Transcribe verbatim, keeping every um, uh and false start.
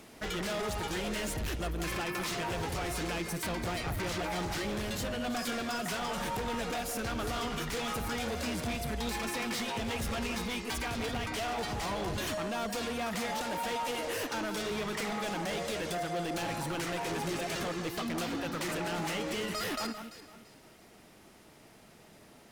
You know it's the greenest. Loving this life, wish you could live it twice a night. It's so bright, I feel like I'm dreaming. Chilling, I'm in my zone, doing the best and I'm alone. Doing to free with these beats, produce my same cheat. It makes my knees weak, it's got me like yo. Oh, I'm not really out here trying to fake it. I don't really ever think I'm gonna make it. It doesn't really matter, cause when I'm making this music I totally fucking love it. That's the reason I make it. I'm